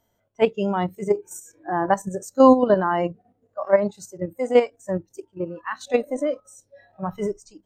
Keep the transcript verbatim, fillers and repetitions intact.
taking my physics uh, lessons at school, and I got very interested in physics, and particularly astrophysics. And my physics teacher